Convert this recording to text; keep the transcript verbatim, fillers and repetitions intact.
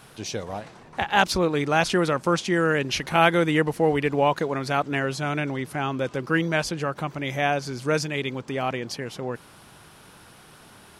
the show, right? Absolutely. Last year was our first year in Chicago. The year before we did Walk It when I was out in Arizona, and we found that the green message our company has is resonating with the audience here. So we're